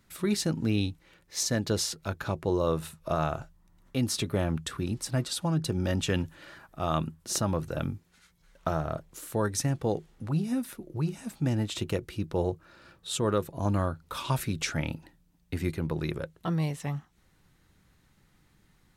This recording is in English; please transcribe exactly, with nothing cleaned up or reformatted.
recently sent us a couple of uh, Instagram tweets, and I just wanted to mention um, some of them. Uh, for example, we have we have managed to get people sort of on our coffee train, if you can believe it. Amazing.